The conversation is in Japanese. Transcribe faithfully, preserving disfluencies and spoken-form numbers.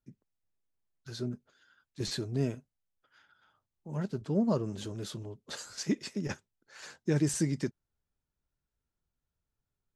ですよね。ですよね。あれってどうなるんでしょうね、その、ややりすぎて